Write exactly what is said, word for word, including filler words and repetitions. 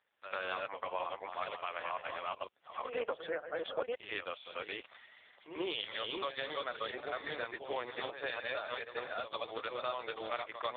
Ja mukavaa iltapäivää jatketaan. Kiitoksia. Kiitos. Niin, jos oikein ymmärtäisin, miten pointti on se, että uudessa on kaikki